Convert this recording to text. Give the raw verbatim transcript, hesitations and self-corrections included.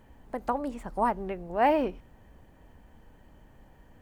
มันต้องมีสักวันหนึ่งเว้ย